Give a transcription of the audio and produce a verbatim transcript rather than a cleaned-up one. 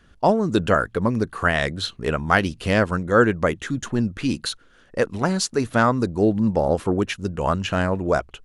All in the dark among the crags, in a mighty cavern guarded by two twin peaks, at last they found the golden ball for which the Dawn Child wept.